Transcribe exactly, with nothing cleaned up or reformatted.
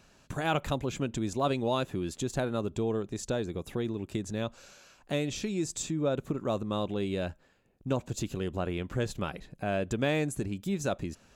proud accomplishment to his loving wife, who has just had another daughter at this stage. They've got three little kids now. And she is, to uh, to put it rather mildly, uh, not particularly bloody impressed, mate. Uh, demands that he gives up his